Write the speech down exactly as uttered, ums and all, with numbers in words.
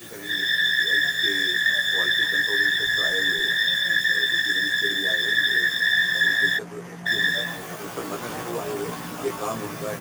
काम उनका